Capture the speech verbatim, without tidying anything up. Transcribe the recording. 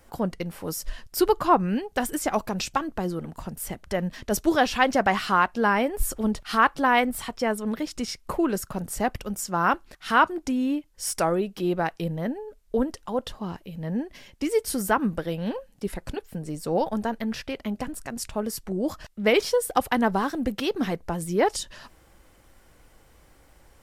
Grundinfos zu bekommen. Das ist ja auch ganz spannend bei so einem Konzept, denn das Buch erscheint ja bei Hardlines und Hardlines hat ja so ein richtig cooles Konzept und zwar haben die StorygeberInnen und AutorInnen, die sie zusammenbringen, die verknüpfen sie so und dann entsteht ein ganz, ganz tolles Buch, welches auf einer wahren Begebenheit basiert.